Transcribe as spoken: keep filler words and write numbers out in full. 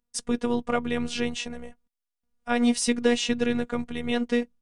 испытывал проблем с женщинами. Они всегда щедры на комплименты,